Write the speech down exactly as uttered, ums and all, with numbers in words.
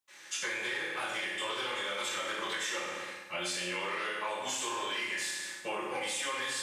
Suspender al director de la Unidad Nacional de Protección, al señor Augusto Rodríguez, por omisiones